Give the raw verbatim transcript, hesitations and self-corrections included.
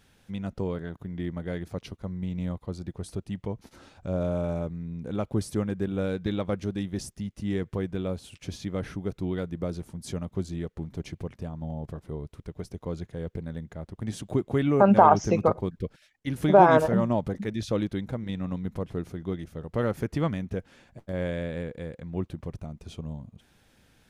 camminatore, quindi magari faccio cammini o cose di questo tipo. Ehm, la questione del, del lavaggio dei vestiti e poi della successiva asciugatura di base funziona così, appunto ci portiamo proprio tutte queste cose che hai appena elencato, quindi su que- quello ne avevo tenuto conto. Il frigorifero Bene. no, perché di solito in cammino non mi porto il frigorifero, però effettivamente è, è, è molto importante, sono